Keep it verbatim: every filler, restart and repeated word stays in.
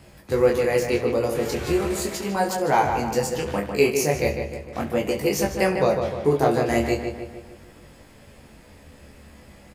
The Voyager is capable of reaching zero to sixty miles per hour in just two point eight seconds on twenty-third September two thousand nineteen.